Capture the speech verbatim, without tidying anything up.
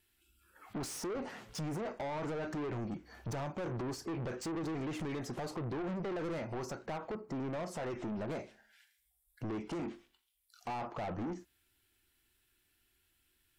उससे चीजें और ज्यादा क्लियर होंगी। जहां पर दोस्त एक बच्चे को जो इंग्लिश मीडियम से था उसको दो घंटे लग रहे हैं, हो सकता है आपको तीन और साढ़े तीन लगे, लेकिन आपका भी